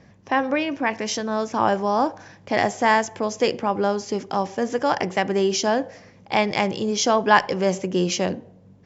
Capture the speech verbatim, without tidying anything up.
Primary practitioners however can assess prostate problems with a physical examination and an initial blood investigation